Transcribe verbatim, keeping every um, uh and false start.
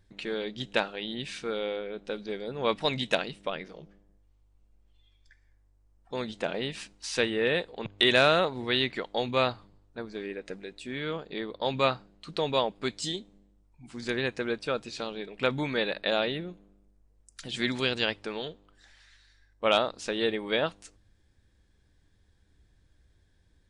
Donc euh, Guitar Riff, euh, Tab Driven, on va prendre Guitar Riff par exemple. Prenons Guitar Riff, ça y est. On... Et là, vous voyez que en bas, là vous avez la tablature, et en bas, tout en bas en petit, vous avez la tablature à télécharger. Donc là, boum, elle, elle arrive. Je vais l'ouvrir directement. Voilà, ça y est, elle est ouverte.